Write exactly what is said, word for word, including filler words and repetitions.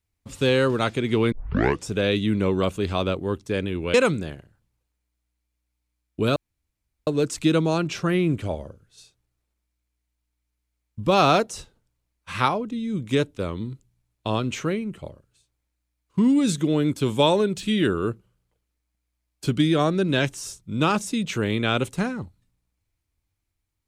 there. We're not going to go into it today. You know roughly how that worked anyway. Get them there. Well, let's get them on train cars. But how do you get them on train cars? Who is going to volunteer to be on the next Nazi train out of town?